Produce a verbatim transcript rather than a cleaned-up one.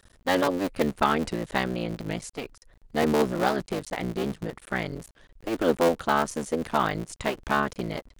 no longer confined to the family and domestics, no more the relatives and intimate friends. People of all classes and kinds take part in it.